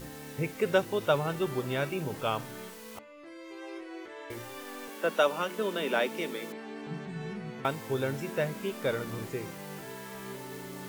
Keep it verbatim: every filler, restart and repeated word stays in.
हिकु दफ़ो तव्हांजो बुनियादी मुक़ाम त तव्हांखे उन इलाइक़े में दुकान खोलण जी तहक़ीक़ करणु घुरिजे।